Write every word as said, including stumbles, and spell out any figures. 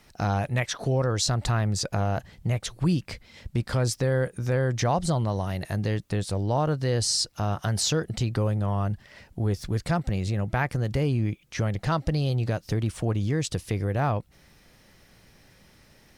uh, next quarter or sometimes uh, next week, because their their job's on the line, and there, there's a lot of this uh, uncertainty going on with, with companies. You know, back in the day, you joined a company and you got thirty, forty years to figure it out.